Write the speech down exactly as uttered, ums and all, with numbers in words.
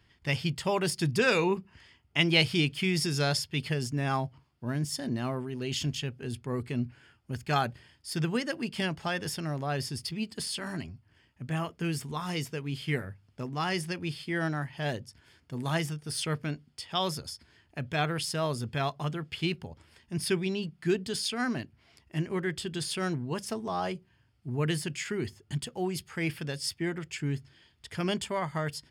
that he told us to do, and yet he accuses us because now we're in sin. Now our relationship is broken with God. So the way that we can apply this in our lives is to be discerning about those lies that we hear, the lies that we hear in our heads, the lies that the serpent tells us about ourselves, about other people. And so we need good discernment in order to discern what's a lie, what is a truth, and to always pray for that spirit of truth to come into our hearts